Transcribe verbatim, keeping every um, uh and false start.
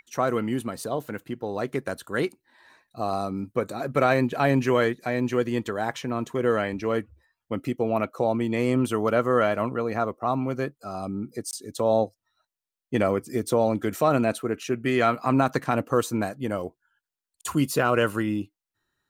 try to amuse myself. And if people like it, that's great. Um, but I, but I, I enjoy, I enjoy the interaction on Twitter. I enjoy when people want to call me names or whatever. I don't really have a problem with it. Um, it's, it's all, you know, it's, it's all in good fun, and that's what it should be. I'm, I'm not the kind of person that, you know, tweets out every,